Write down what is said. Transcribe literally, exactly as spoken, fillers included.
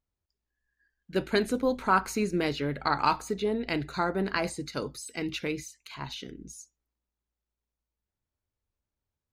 The principal proxies measured are oxygen and carbon isotopes and trace cations.